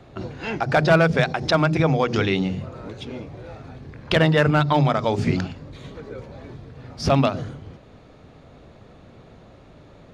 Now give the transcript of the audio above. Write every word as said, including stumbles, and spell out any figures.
a ka ca Ala fɛ a caman tigɛ mɔgɔ jɔlen ye kɛrɛnkɛrɛnna anw marakaw fɛ yen Samba